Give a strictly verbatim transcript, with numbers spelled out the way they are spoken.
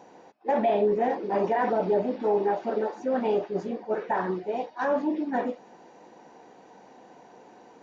La band, malgrado abbia avuto una formazione così importante, ha avuto una